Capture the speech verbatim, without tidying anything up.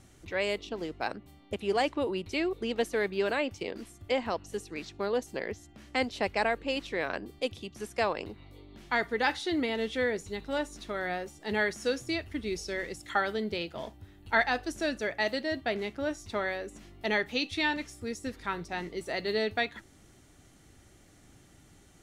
Drea Chalupa. If you like what we do, leave us a review on iTunes. It helps us reach more listeners. And check out our Patreon. It keeps us going. Our production manager is Nicholas Torres, and our associate producer is Carlin Daigle. Our episodes are edited by Nicholas Torres, and our Patreon exclusive content is edited by Carlin.